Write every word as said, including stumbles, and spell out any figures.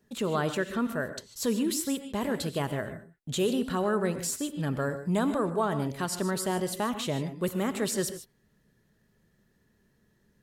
Individualize your comfort so you sleep better together. J D Power ranks Sleep Number number one in customer satisfaction with mattresses